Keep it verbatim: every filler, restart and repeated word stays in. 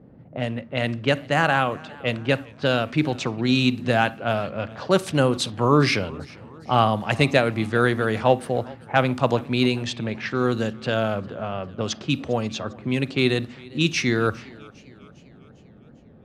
and and get that out and get uh, people to read that uh, Cliff Notes version. Um, I think that would be very, very helpful. Having public meetings to make sure that uh, uh, those key points are communicated each year.